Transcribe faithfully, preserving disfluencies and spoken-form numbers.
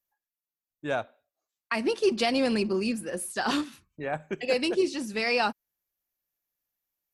Yeah. I think he genuinely believes this stuff. Yeah. Like, I think he's just very